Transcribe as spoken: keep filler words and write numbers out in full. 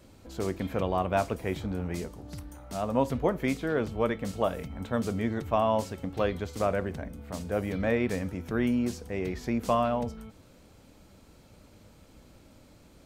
so it can fit a lot of applications and vehicles. Uh, the most important feature is what it can play. In terms of music files, it can play just about everything, from W M A to M P threes, A A C files.